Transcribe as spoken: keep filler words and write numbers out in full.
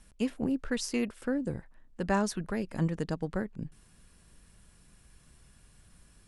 If we pursued further, the bows would break under the double burden.